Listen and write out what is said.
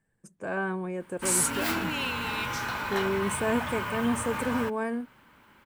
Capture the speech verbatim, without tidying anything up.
Estaba muy aterrorizada. Sí, sabes que acá nosotros igual.